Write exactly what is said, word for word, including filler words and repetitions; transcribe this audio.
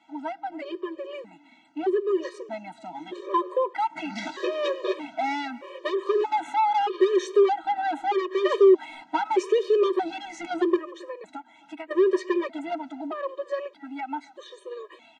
Που δεν είπαν τελείω. Είναι δεν μπορεί να συμβαίνει αυτό. Ακούω κάτι. Έρχομαι με φόρα, πες του, έρχομαι με φόρα, πες του. Πάμε στοίχημα, θα γυρίσει, δεν μπορεί να μου συμβαίνει αυτό. Και κατεβαίνω τα σκαλιά και βλέπω τον κουμπάρο μου, τον Τζαλίκη, παιδιά, μάθα το σας το λέω.